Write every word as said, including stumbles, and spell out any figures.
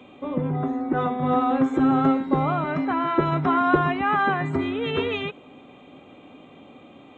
नमः।